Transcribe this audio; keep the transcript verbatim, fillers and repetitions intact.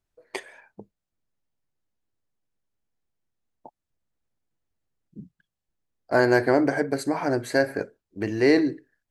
انا كمان بحب اسمعها انا مسافر بالليل.